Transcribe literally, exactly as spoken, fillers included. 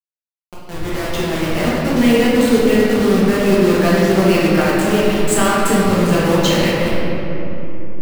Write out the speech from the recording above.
Na jednu su prethodnu periodu organizovali edukacije sa akcentom za voćare.